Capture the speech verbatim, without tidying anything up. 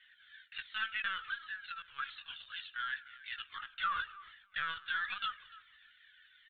His son did not listen to the voice of the Holy Spirit in the Word of God. Now, there are other